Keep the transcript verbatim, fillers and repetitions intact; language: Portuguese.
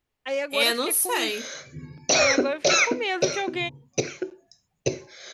Aí agora eu não sei. Com... Aí agora eu fiquei com medo de alguém